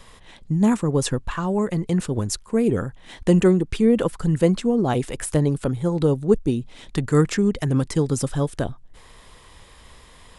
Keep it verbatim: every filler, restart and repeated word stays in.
Never was her power and influence greater than during the period of conventual life extending from Hilda of Whitby to Gertrude and the Matildas of Helfta.